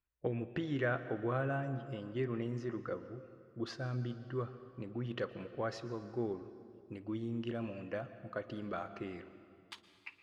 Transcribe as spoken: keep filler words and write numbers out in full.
Omupiira ogwa langi enjeru n'enzirugavu gusambiddwa ne guyita ku mukwasi wa ggoolo ne guyingira munda mu katimba akeeru.